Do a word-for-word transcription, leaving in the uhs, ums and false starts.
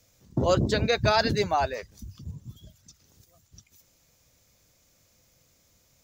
और चंगे कार्य दी मालिक।